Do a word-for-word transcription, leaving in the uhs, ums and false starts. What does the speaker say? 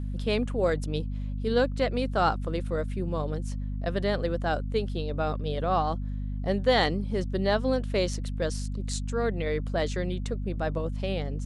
He came towards me. He looked at me thoughtfully for a few moments, evidently without thinking about me at all, and then his benevolent face expressed extraordinary pleasure, and he took me by both hands.